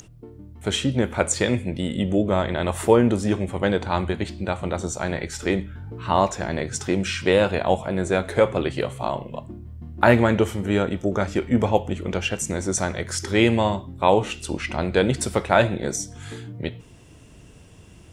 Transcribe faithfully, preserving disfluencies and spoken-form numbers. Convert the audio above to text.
Verschiedene Patienten, die Iboga in einer vollen Dosierung verwendet haben, berichten davon, dass es eine extrem harte, eine extrem schwere, auch eine sehr körperliche Erfahrung war. Allgemein dürfen wir Iboga hier überhaupt nicht unterschätzen. Es ist ein extremer Rauschzustand, der nicht zu vergleichen ist mit